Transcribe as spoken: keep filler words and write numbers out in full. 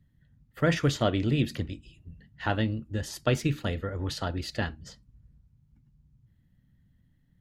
Fresh wasabi leaves can be eaten, having the spicy flavor of wasabi stems.